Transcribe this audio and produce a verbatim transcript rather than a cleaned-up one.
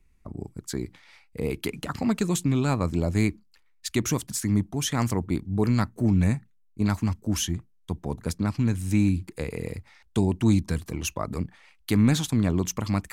Έτσι. Ε, και, και ακόμα και εδώ στην Ελλάδα, δηλαδή, σκέψου αυτή τη στιγμή πόσοι άνθρωποι μπορεί να ακούνε ή να έχουν ακούσει το podcast, να έχουν δει ε, το Twitter τέλος πάντων, και μέσα στο μυαλό τους πραγματικά